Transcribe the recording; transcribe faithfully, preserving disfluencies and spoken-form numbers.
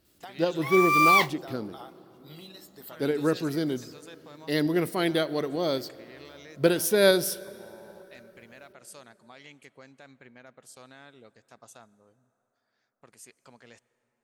That was, there was an object coming that it represented, and we're going to find out what it was. But it says,